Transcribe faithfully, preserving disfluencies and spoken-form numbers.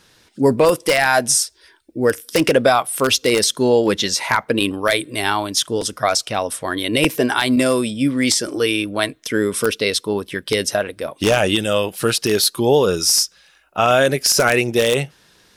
We're both dads. We're thinking about first day of school, which is happening right now in schools across California. Nathan, I know you recently went through first day of school with your kids. How did it go? Yeah, you know, first day of school is uh, an exciting day.